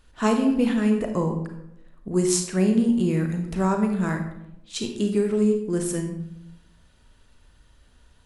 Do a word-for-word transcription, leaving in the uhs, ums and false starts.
Hiding behind the oak, with straining ear and throbbing heart, she eagerly listened.